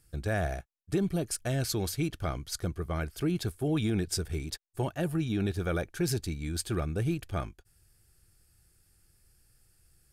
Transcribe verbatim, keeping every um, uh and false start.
and air. Dimplex air source heat pumps can provide three to four units of heat for every unit of electricity used to run the heat pump.